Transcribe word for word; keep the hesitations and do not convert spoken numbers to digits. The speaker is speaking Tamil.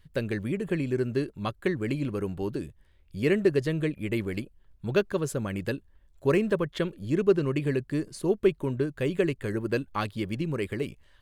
தங்கள் வீடுகளிலிருந்து மக்கள் வெளியில் வரும்போது இரண்டு கஜங்கள் இடைவெளி, முகக்கவசம் அணிதல், குறைந்தபட்சம் இருபது நொடிகளுக்கு சோப்பைக் கொண்டு கைகளைக் கழுவுதல் ஆகிய விதிமுறைகளை